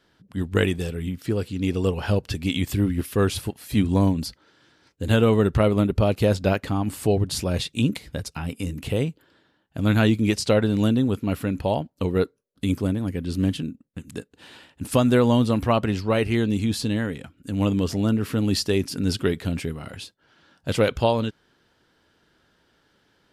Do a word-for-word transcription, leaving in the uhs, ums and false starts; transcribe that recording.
you're ready that, or you feel like you need a little help to get you through your first few loans, then head over to privatelenderpodcast.com forward slash Inc. That's I N K. And learn how you can get started in lending with my friend Paul over at Inc Lending, like I just mentioned, and fund their loans on properties right here in the Houston area, in one of the most lender-friendly states in this great country of ours. That's right, Paul and